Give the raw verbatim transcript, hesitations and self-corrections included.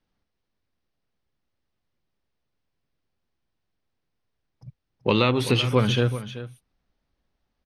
والله بص يا شيف، انا شايف